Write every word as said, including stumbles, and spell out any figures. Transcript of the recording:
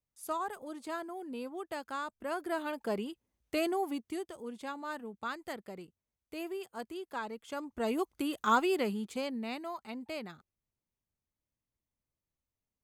સૌર ઊર્જાનું નેવું ટકા પ્રગ્રહણ કરી તેનું વિદ્યુત ઊર્જામાં રૂપાંતર કરે તેવી અતિ કાર્યક્ષમ પ્રયુક્તિ આવી રહી છે નેનો એન્ટેના.